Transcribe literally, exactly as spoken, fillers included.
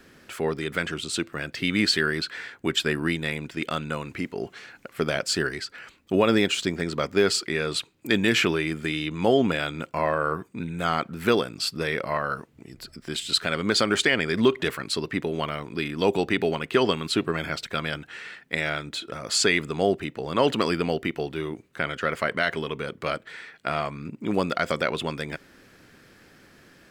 for the Adventures of Superman T V series, which they renamed the Unknown People for that series. One of the interesting things about this is initially the Mole Men are not villains. They are, it's, it's just kind of a misunderstanding. They look different, so the people want to, the local people want to kill them, and Superman has to come in and uh, save the Mole People. And ultimately, the Mole People do kind of try to fight back a little bit. But um, one, I thought that was one thing